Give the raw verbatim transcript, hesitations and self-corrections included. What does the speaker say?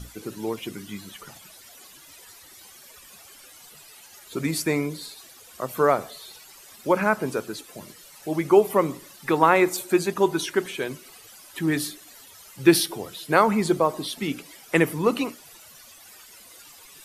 but to the Lordship of Jesus Christ. So these things are for us. What happens at this point? Well, we go from Goliath's physical description to his discourse. Now he's about to speak. And if looking